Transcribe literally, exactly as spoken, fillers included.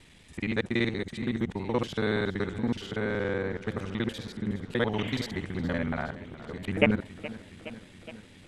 γιατί εξηγεί ο Υπουργός σε ορισμούς και προσλήψεις στην ειδική αγωγή συγκεκριμένα.